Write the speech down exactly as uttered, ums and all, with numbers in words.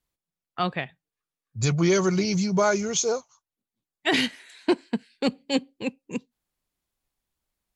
Okay. Did we ever leave you by yourself?